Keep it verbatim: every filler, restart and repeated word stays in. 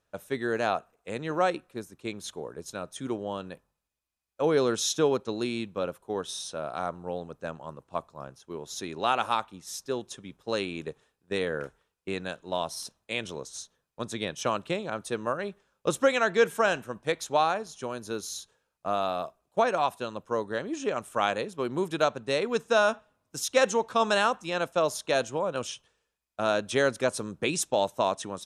uh, figure it out. And you're right, because the Kings scored. It's now two to one. Oilers still with the lead, but, of course, uh, I'm rolling with them on the puck line, so we will see. A lot of hockey still to be played there in Los Angeles. Once again, Sean King, I'm Tim Murray. Let's bring in our good friend from PicksWise. Joins us uh, quite often on the program, usually on Fridays, but we moved it up a day with uh, the schedule coming out, the N F L schedule. I know uh, Jared's got some baseball thoughts he wants